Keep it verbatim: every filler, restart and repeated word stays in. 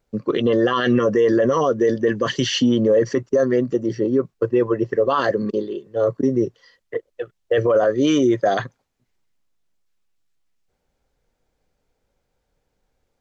in cui- nell'anno del, no, del, del vaticinio, effettivamente dice io potevo ritrovarmi lì, no? Quindi eh, avevo la vita.